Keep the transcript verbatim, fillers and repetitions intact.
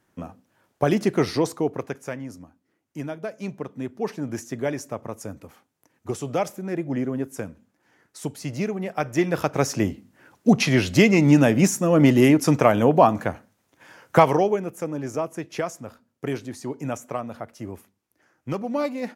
Политика жесткого протекционизма. Иногда импортные пошлины достигали ста процентов. Государственное регулирование цен. Субсидирование отдельных отраслей. Учреждение ненавистного Милею Центрального банка. Ковровая национализация частных, прежде всего иностранных активов. На бумаге